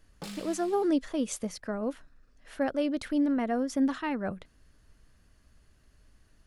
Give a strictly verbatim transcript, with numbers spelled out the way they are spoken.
It was a lonely place, this grove, for it lay between the meadows and the high road.